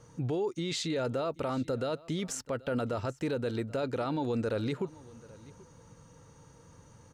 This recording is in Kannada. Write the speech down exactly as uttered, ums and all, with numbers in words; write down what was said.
ಬೊಈಷಿಯಾದ ಪ್ರಾಂತದ ಥೀಬ್ಸ್ ಪಟ್ಟಣದ ಹತ್ತಿರದಲ್ಲಿದ್ದ ಗ್ರಾಮವೊಂದರಲ್ಲಿ ಹುಟ್ಟಿದನು.